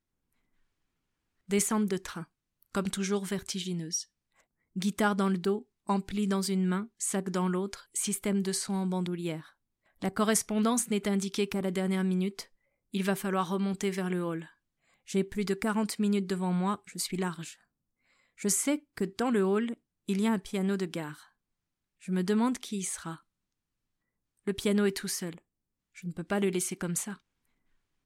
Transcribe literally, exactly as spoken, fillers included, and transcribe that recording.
Descente de train, comme toujours vertigineuse. Guitare dans le dos, ampli dans une main, sac dans l'autre, système de son en bandoulière. La correspondance n'est indiquée qu'à la dernière minute. Il va falloir remonter vers le hall. J'ai plus de quarante minutes devant moi, je suis large. Je sais que dans le hall, il y a un piano de gare. Je me demande qui y sera. Le piano est tout seul. Je ne peux pas le laisser comme ça.